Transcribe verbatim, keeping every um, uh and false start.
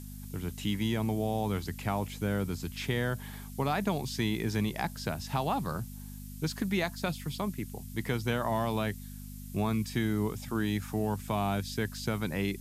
There's a T V on the wall, there's a couch there, there's a chair. What I don't see is any excess. However, this could be excess for some people because there are like one, two, three, four, five, six, seven, eight,